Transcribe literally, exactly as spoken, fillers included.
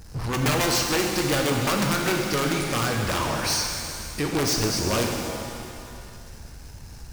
Romello scraped together one hundred thirty-five dollars. It was his life